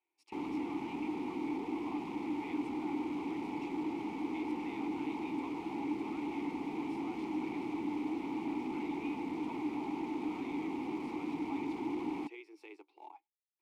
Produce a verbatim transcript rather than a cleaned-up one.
T's and C's apply.